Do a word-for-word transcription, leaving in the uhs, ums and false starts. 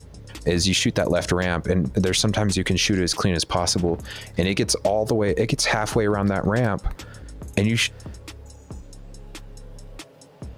is you shoot that left ramp, and there's sometimes you can shoot it as clean as possible, and it gets all the way, it gets halfway around that ramp, and you sh